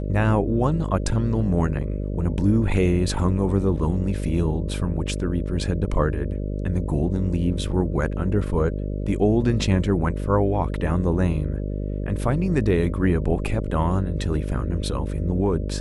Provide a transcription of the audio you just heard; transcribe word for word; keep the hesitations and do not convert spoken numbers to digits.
Now, one autumnal morning, when a blue haze hung over the lonely fields from which the reapers had departed, and the golden leaves were wet underfoot, the old enchanter went for a walk down the lane, and finding the day agreeable, kept on until he found himself in the woods.